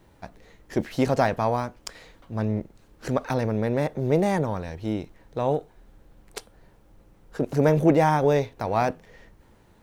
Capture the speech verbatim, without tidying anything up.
คือพี่เข้าใจป่ะว่ามันคืออะไรมันไม่ไม่ไม่แน่นอนเลยพี่แล้วคือคือแม่งพูดยากเว้ยแต่ว่า